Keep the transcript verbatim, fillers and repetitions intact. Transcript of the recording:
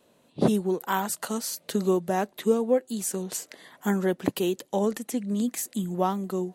He will ask us to go back to our easels and replicate all the techniques in one go.